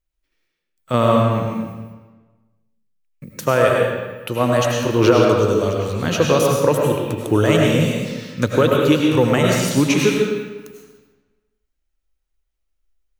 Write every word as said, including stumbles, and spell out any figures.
Ам... Това, е, това нещо продължава да бъде важно за мен, защото аз съм просто от поколение, на което тия промени се случиха